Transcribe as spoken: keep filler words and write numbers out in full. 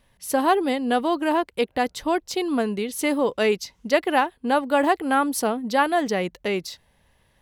शहरमे नवोग्रहक एकटा छोटछीन मन्दिर सेहो अछि जकरा नवगढ़क नामसँ जानल जाइत अछि।